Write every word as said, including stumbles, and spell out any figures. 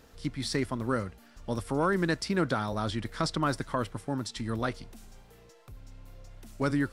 keep you safe on the road, while the Ferrari Manettino dial allows you to customize the car's performance to your liking. Whether you're